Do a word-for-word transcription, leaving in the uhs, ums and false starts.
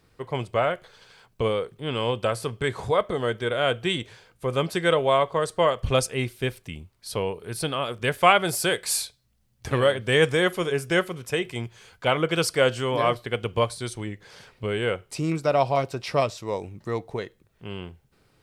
comes back. But, you know, that's a big weapon right there to add. D, for them to get a wild card spot, plus eight fifty. So it's an uh, they're five and six. They're, yeah. they're there for the, it's there for the taking. Got to look at the schedule. Yeah. Obviously, got the Bucks this week. But, yeah. Teams that are hard to trust, bro, real quick. Mm.